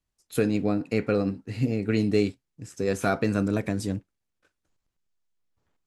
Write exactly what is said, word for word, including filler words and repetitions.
veintiuno, eh, perdón, Green Day. Estoy, estaba pensando en la canción.